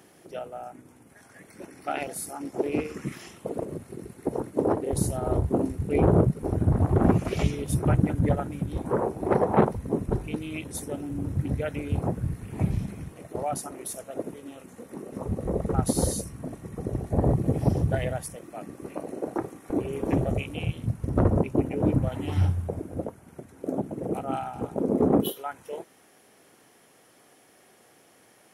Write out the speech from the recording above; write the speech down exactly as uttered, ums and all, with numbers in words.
Jalan K R Santri, Desa Gunung Pring. Di sepanjang jalan ini kini sudah menjadi kawasan wisata kuliner khas daerah setempat. Di tempat ini dikunjungi banyak para pelancong